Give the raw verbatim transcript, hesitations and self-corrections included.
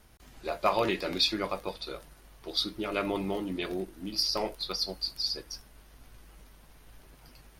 La parole est à Monsieur le rapporteur, pour soutenir l'amendement numéro mille cent soixante-sept.